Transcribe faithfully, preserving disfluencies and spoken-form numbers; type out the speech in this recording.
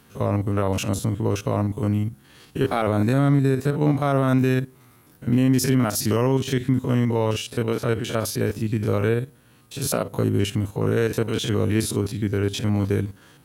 کار میکنیم، روانشناسان که باهاش کار میکنیم، یه پرونده هم میده. طبق اون پرونده میایم یه سری مسیرها رو چک میکنیم باهاش، طبق تایپ شخصیتی که داره، چه سبکایی بهش میخوره، طبق چگالی صوتی که داره، چه مدل